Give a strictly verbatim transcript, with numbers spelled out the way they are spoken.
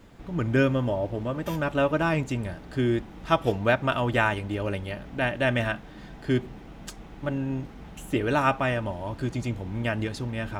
ก็เหมือนเดิมมาหมอผมว่าไม่ต้องนัดแล้วก็ได้จริงๆอ่ะคือถ้าผมแวบมาเอายาอย่างเดียวอะไรเงี้ยได้ได้ไหมฮะคือมันเสียเวลาไปอะหมอคือจริงๆผมงานเยอะช่วงนี้ครับ